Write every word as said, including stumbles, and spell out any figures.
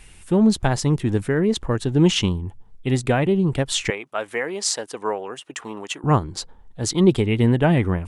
Film is passing through the various parts of the machine. It is guided and kept straight by various sets of rollers between which it runs, as indicated in the diagram.